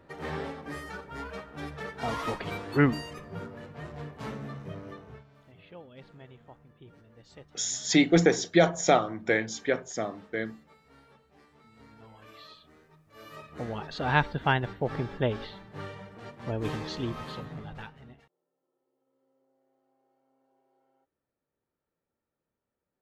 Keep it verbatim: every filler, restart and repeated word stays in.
How fucking rude. There sure is many fucking people in this city. Sì, questo è spiazzante, spiazzante. Nice. Alright, so I have to find a fucking place where we can sleep or something like that in it.